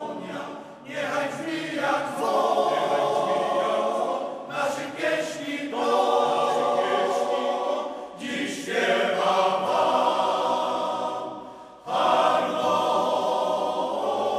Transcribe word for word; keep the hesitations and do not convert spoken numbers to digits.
Niechaj brzmi jak dzwon, naszych pieśni to, dziś śpiewa wam harmonia.